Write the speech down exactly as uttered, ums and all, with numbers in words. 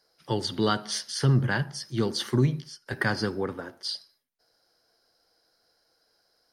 Els blats sembrats i els fruits a casa guardats.